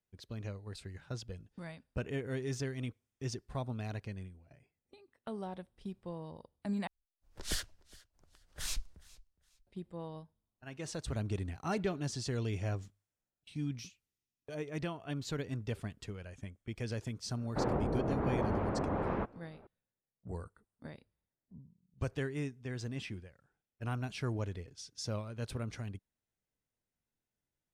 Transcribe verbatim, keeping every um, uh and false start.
explained how it works for your husband. Right. But it, or is there any, is it problematic in any way? I think a lot of people, I mean, people. And I guess that's what I'm getting at. I don't necessarily have huge, I, I don't, I'm sort of indifferent to it, I think, because I think some works can be good that way and other ones can right. work. Right. But there is, there's an issue there, and I'm not sure what it is. So that's what I'm trying to